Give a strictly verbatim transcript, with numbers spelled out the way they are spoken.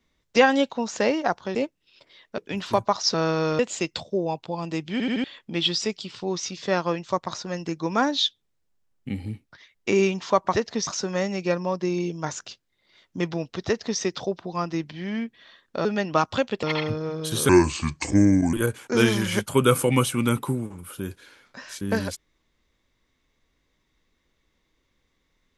Dernier conseil, après, euh, une fois par semaine, peut-être c'est trop hein, pour un début, mais je sais qu'il faut aussi faire euh, une fois par semaine des gommages Mhm. et une fois par, peut-être que par semaine également des masques. Mais bon, peut-être que c'est trop pour un début. Euh, semaine, bah après, peut-être. C'est ça. euh, Euh, c'est trop. Là, là, j'ai j'ai trop d'informations d'un coup. C'est, c'est,